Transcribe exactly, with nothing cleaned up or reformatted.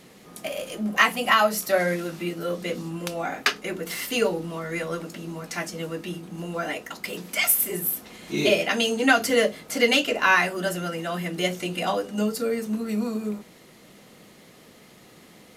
I think our story would be a little bit more, it would feel more real, it would be more touching, it would be more like, okay, this is yeah. it. I mean, you know, to the to the naked eye who doesn't really know him, they're thinking, oh, Notorious movie, woo.